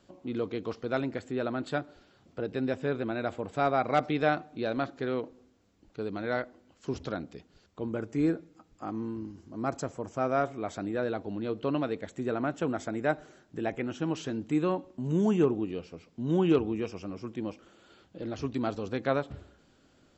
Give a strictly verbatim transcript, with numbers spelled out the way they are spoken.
y lo que Cospedal en Castilla-La Mancha pretende hacer de manera forzada, rápida y, además, creo que de manera frustrante. Convertir a, a marchas forzadas la sanidad de la Comunidad Autónoma de Castilla-La Mancha, una sanidad de la que nos hemos sentido muy orgullosos, muy orgullosos en los últimos, en las últimas dos décadas,